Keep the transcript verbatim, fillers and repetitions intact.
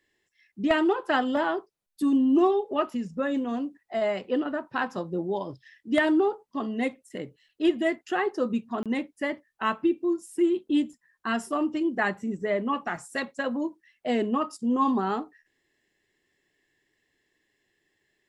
They are not allowed to know what is going on uh, in other parts of the world. They are not connected. If they try to be connected, our people see it as something that is uh, not acceptable and not normal.